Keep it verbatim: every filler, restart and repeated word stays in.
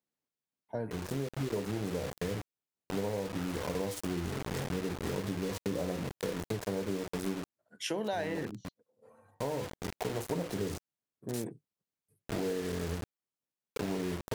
حلو. الكيمياء دي جميلة، أيام اللي هو بيعرفوا ويعملوا ويقعدوا ياخدوا القلم وبتاع، الاتنين كانوا يقعدوا يغزلوا. شغل عيال. اه كنا في أولى ابتدائي. مم. و